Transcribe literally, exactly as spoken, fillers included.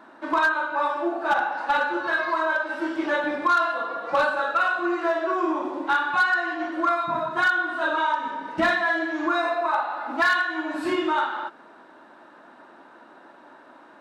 Kwa kuanguka, hatutakuwa na visiki na vikwazo, kwa sababu ile nuru ambayo ilikuwepo tangu zamani tena iliwekwa ndani uzima.